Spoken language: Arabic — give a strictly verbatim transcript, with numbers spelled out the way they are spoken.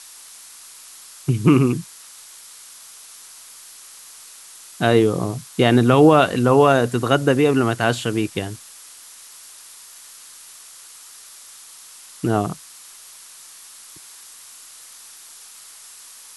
ايوه اه، يعني اللي هو اللي هو تتغدى بيه قبل ما يتعشى بيك يعني. اه.